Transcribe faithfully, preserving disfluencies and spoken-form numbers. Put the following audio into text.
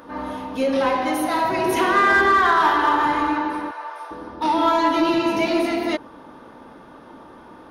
Get like this every time. On these days it feels